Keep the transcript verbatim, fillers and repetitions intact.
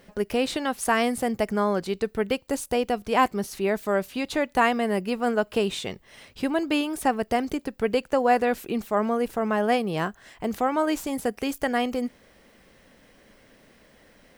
application of science and technology to predict the state of the atmosphere for a future time and a given location. Human beings have attempted to predict the weather informally for millennia, and formally since at least the nineteenth